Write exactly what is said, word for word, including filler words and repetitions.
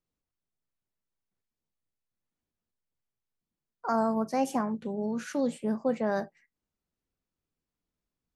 呃，我在想读数学或者